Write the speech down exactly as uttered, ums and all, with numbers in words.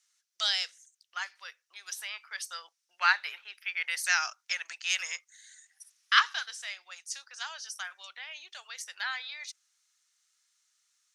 But like what you were saying, Crystal, why didn't he figure this out in the beginning? I felt the same way too, because I was just like, well, dang, you done wasted nine years.